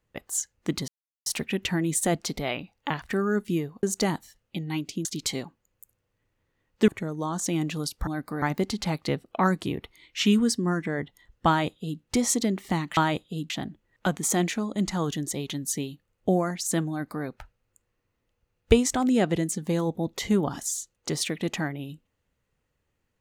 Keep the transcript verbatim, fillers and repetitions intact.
the district attorney said today after a review of his death in nineteen sixty-two. The Los Angeles private detective argued she was murdered by a dissident faction by agent of the Central Intelligence Agency or similar group. Based on the evidence available to us, District Attorney